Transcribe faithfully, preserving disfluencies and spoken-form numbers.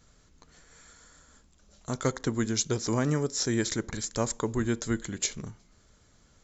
а как ты будешь дозваниваться если приставка будет выключена